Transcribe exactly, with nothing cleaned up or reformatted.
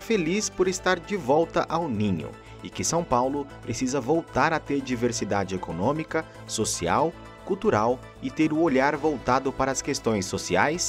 feliz por estar de volta ao ninho e que São Paulo precisa voltar a ter diversidade econômica, social, cultural e ter o olhar voltado para as questões sociais